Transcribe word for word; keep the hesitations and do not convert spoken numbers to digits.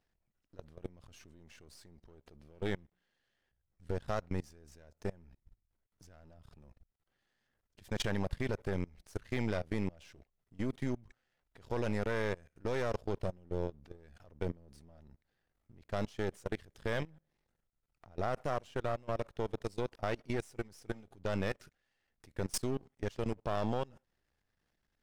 לדברים החשובים שעושים פה את הדברים, ואחד מזה זה אתם, זה אנחנו. לפני שאני מתחיל, אתם צריכים להבין משהו. יוטיוב ככל הנראה לא יערכו אותנו לעוד uh, הרבה מאוד זמן. מכאן שצריך אתכם, על האתר שלנו, על הכתובת הזאת, איי אי עשרים עשרים נקודה נט, תיכנסו, יש לנו פעמון